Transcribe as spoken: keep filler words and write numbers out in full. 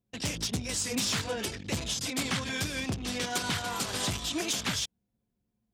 Geç niye seni şımarık değişti mi bu dünya? Çekmiş